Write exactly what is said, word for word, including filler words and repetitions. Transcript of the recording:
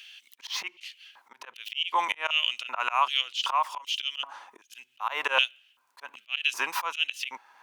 Schick mit der Bewegung eher und dann Alario als Strafraumstürmer sind beide, könnten beide sinnvoll sein. Deswegen